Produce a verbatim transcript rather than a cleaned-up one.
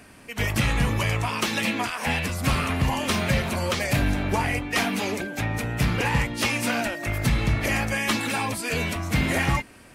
Anywhere I lay my head is my home. They call me White Devil, Black Jesus, heaven closes, hell